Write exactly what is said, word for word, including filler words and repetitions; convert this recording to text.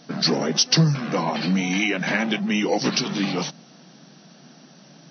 The droids turned on me and handed me over to the